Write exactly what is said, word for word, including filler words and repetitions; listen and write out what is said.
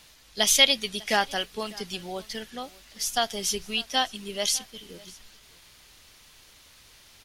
La serie dedicata al ponte di Waterloo è stata eseguita in diversi periodi.